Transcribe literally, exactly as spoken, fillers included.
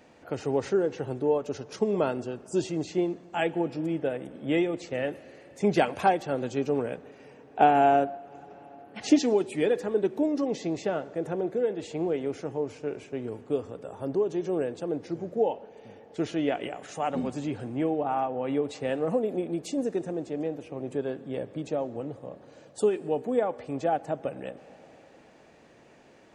可是我是认识很多就是充满着自信心、爱国主义的，也有钱、挺讲排场的这种人。呃，其实我觉得他们的公众形象跟他们个人的行为有时候是是有隔阂的。很多这种人，他们只不过就是要要刷的我自己很牛啊，我有钱。然后你你你亲自跟他们见面的时候，你觉得也比较温和。所以我不要评价他本人。